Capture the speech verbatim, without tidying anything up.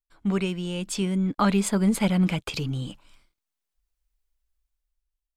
모래 위에 지은 어리석은 사람 같으리니